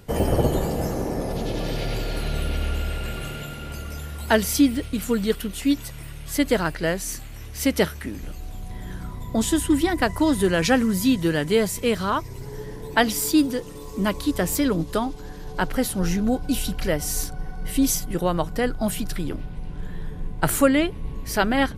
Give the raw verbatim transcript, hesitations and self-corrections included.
Alcide, il faut le dire tout de suite, c'est Héraclès, c'est Hercule. On se souvient qu'à cause de la jalousie de la déesse Héra, Alcide naquit assez longtemps après son jumeau Iphiclès, fils du roi mortel Amphitryon. Affolée, sa mère